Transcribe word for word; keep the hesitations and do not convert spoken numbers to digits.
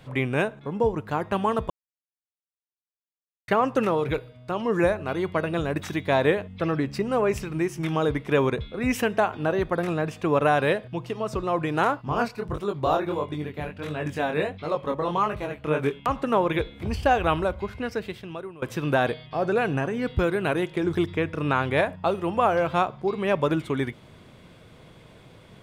அப்படின்னு ரொம்ப ஒரு காட்டமான சாந்தனு அவர்கள் தமிழ்ல நிறைய படங்கள் நடிச்சிருக்காரு. தன்னுடைய சின்ன வயசுல இருந்தே சினிமால இருக்கிறவர். ரீசெண்டா நிறைய படங்கள் நடிச்சிட்டு வர்றாரு. முக்கியமா சொல்லணும் அப்படின்னா மாஸ்டர் படத்துல பார்கவ் அப்படிங்கிற கேரக்டர்ல நடிச்சாரு. நல்ல பிரபலமான கேரக்டர் அது. சாந்தனு அவர்கள் இன்ஸ்டாகிராம்ல கொஸ்டின் செஷன் மாதிரி ஒன்று வச்சிருந்தாரு. அதுல நிறைய பேர் நிறைய கேள்விகள் கேட்டிருந்தாங்க. அதுக்கு ரொம்ப அழகா பொறுமையா பதில் சொல்லியிருக்கு.